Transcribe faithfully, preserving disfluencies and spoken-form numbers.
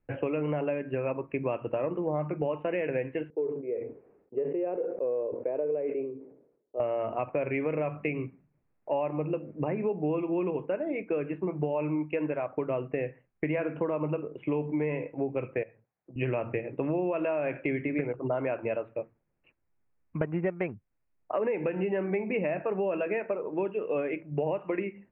सोलंग नाला जगह की बात बता रहा हूँ, तो वहाँ पे बहुत सारे एडवेंचर स्पोर्ट्स भी है, जैसे यार पैराग्लाइडिंग, आपका रिवर राफ्टिंग, और मतलब भाई वो गोल गोल होता है ना एक, जिसमें बॉल के अंदर आपको डालते हैं, फिर यार थोड़ा मतलब स्लोप में वो करते हैं, झुलाते हैं, तो वो वाला एक्टिविटी भी है, मेरे को नाम याद नहीं आ रहा उसका। Bungee jumping? अब नहीं, बंजी जंपिंग भी है पर वो अलग है, पर वो जो एक बहुत बड़ी